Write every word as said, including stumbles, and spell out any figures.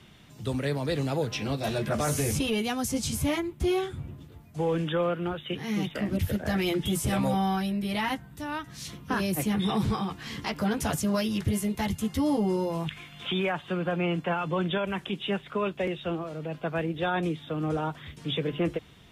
Dovremmo avere una voce, no? Dall'altra parte. Sì, vediamo se ci sente. Buongiorno, sì. Ecco, sento, perfettamente, eh, siamo, siamo in diretta ah, e ecco. siamo... Ecco, non so se vuoi presentarti tu. Sì, assolutamente. Buongiorno a chi ci ascolta, io sono Roberta Parigiani, sono la vicepresidente